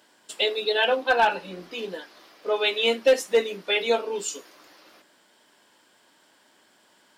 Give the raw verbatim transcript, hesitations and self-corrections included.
emigraron a la Argentina, provenientes del Imperio ruso.